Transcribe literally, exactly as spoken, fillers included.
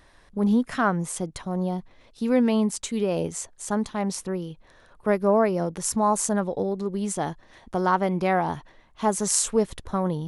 "When he comes," said Tonia, "he remains two days, sometimes three. Gregorio, the small son of old Luisa, the lavandera, has a swift pony.